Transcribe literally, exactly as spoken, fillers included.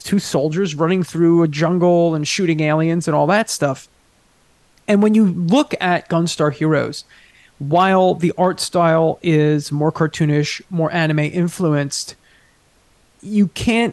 two soldiers running through a jungle and shooting aliens and all that stuff. And when you look at Gunstar Heroes, while the art style is more cartoonish, more anime influenced, you can't